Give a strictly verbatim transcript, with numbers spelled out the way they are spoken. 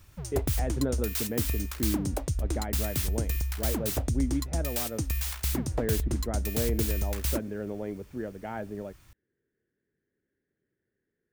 it adds another dimension to a guy driving the lane, right? Like we, we've had a lot of these players who could drive the lane, and then all of a sudden they're in the lane with three other guys, and you're like,